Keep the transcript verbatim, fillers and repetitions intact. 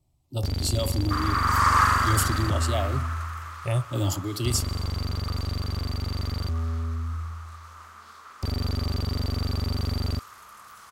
dat op dezelfde manier durft te doen als jij, ja. En dan gebeurt er iets.